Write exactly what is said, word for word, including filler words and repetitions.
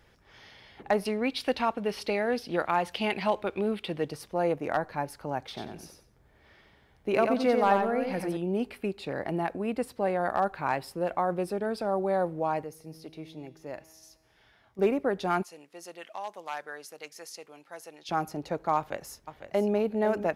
As you reach the top of the stairs, your eyes can't help but move to the display of the archives collections. The, the L B J, L B J Library has a unique feature in that we display our archives so that our visitors are aware of why this institution exists. Lady Bird Johnson visited all the libraries that existed when President Johnson took office and made note that